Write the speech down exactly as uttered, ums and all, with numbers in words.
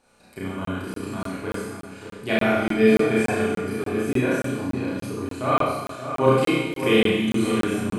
que normalmente esto es más que cuesta. Y a partir de eso te salen las decidas y comienzan tus propios trabajos. Porque creen, incluso realizando